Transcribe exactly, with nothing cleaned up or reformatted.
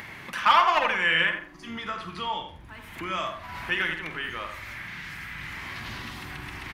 다 막아버리네. 찝니다. 조져. 뭐야? 베이가 있지 뭐 베이가.